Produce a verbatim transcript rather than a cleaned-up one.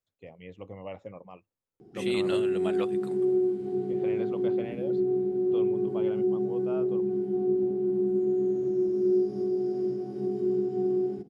que a mí es lo que me parece normal. Lo sí, no, lo más lógico. Que generes lo que generes, todo el mundo pague la misma cuota, todo el mundo...